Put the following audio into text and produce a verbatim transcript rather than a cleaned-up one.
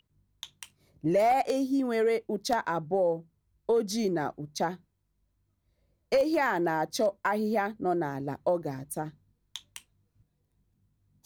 Lee ehi nwere ụcha abụọ, ojii na ụcha. Ehi a na-achọ ahịhịa nọ n'ala ọ ga-ata.